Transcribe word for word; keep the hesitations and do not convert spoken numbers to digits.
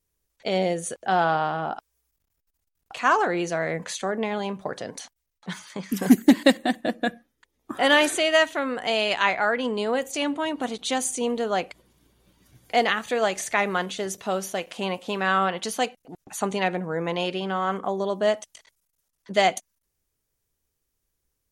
is uh, calories are extraordinarily important. And I say that from a I already knew it standpoint, but it just seemed to like, and after like Sky Munch's post like kind of came out, and it just like something I've been ruminating on a little bit, that